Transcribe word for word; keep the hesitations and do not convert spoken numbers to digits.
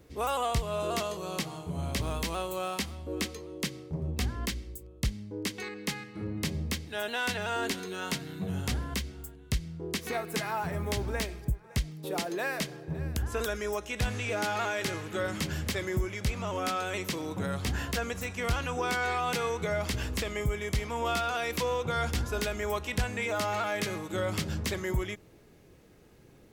Whoa, whoa, whoa, whoa, whoa, whoa, whoa. Na na na na na na. Shout to the I M O Blade, Charlotte. So let me walk you down the aisle, oh girl. Tell me, will you be my wife, oh girl? Let me take you around the world, oh girl. Tell me, will you be my wife, oh girl? So let me walk you down the aisle, oh girl. Tell me, will you